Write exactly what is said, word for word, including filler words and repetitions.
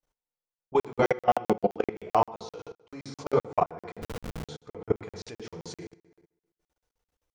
Would the very honourable lady officer please clarify the conditions from her constituency?